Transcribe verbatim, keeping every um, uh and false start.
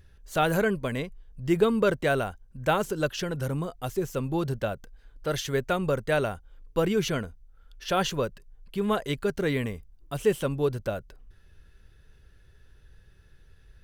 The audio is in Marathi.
साधारणपणे दिगंबर त्याला दास लक्षणधर्म असे संबोधतात, तर श्वेतांबर त्याला पर्युषण, शाश्वत किंवा एकत्र येणे असे संबोधतात.